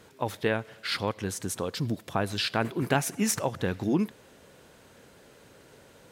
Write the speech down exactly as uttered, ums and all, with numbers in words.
auf der Shortlist des Deutschen Buchpreises stand. Und das ist auch der Grund,